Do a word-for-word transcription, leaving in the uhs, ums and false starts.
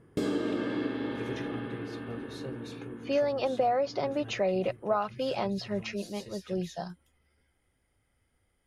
Feeling embarrassed and betrayed, Rafi ends her treatment with Lisa.